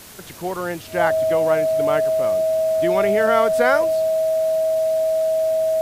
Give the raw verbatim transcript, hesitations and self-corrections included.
It's a quarter inch jack to go right into the microphone. Do you want to hear how it sounds?